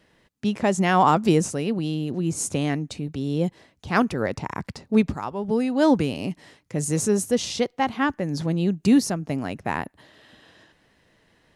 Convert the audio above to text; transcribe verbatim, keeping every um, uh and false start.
because now obviously we we stand to be counterattacked. We probably will be, because this is the shit that happens when you do something like that.